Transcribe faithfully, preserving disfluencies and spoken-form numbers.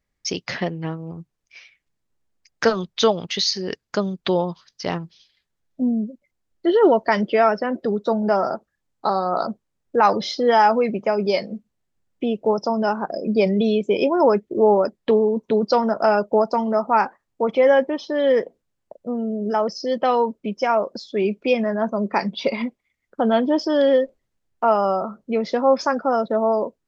所以可能更重，就是更多这样。嗯，就是我感觉好像读中的呃老师啊会比较严，比国中的还严厉一些。因为我我读读中的呃国中的话，我觉得就是嗯老师都比较随便的那种感觉，可能就是呃有时候上课的时候。